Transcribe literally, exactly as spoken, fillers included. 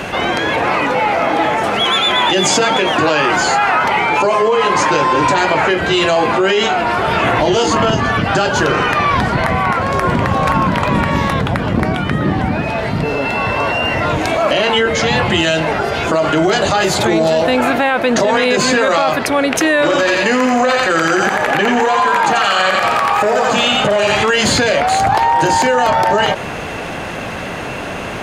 In second place, from Williamston, the time of fifteen oh three, Elizabeth Dutcher. And your champion from DeWitt High School, stranger things have happened, Jimmy, if you rip off a twenty-two. With a new record, new record time, fourteen point three six. DeSera break.